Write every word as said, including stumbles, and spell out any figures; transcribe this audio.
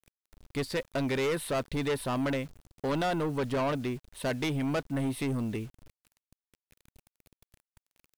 ਕਿਸੇ ਅੰਗਰੇਜ਼ ਸਾਥੀ ਦੇ ਸਾਹਮਣੇ ਉਹਨਾਂ ਨੂੰ ਵਜਾਉਣ ਦੀ ਸਾਡੀ ਹਿੰਮਤ ਨਹੀਂ ਸੀ ਹੁੰਦੀ.